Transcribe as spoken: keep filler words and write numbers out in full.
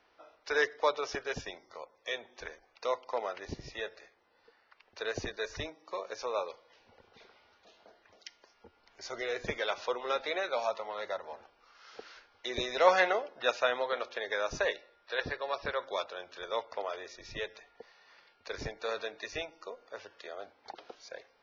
tres cuatro siete cinco entre dos coma diecisiete trescientos setenta y cinco, eso da dos. Eso quiere decir que la fórmula tiene dos átomos de carbono. Y de hidrógeno ya sabemos que nos tiene que dar seis. trece coma cero cuatro entre dos coma diecisiete trescientos setenta y cinco, efectivamente, seis.